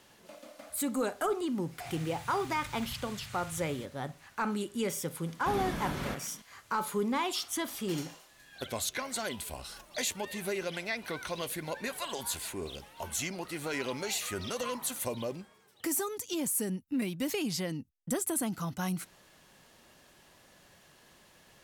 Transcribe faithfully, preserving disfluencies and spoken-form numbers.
Sogur oni Muck gi mir alldach eng Stunde spazieren, am mir Ise vun allen Appes, a vun neicht zuviel. Das ganz einfach. Ich motiviere mein Enkel kann er für mir verloren zu fuhren. Und sie motivieren mich für Nöderem zu fummen. Gesund essen, mei bewegen. Das ist ein Kampagne.